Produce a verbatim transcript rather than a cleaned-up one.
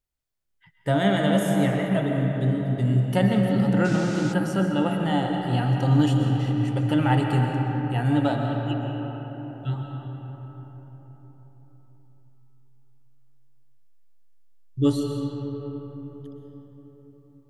تمام. انا بس يعني احنا بن بن بنتكلم في الاضرار اللي ممكن تحصل لو احنا يعني طنشنا، مش مش بتكلم عليك انت. يعني انا بقى بديك. آه. بص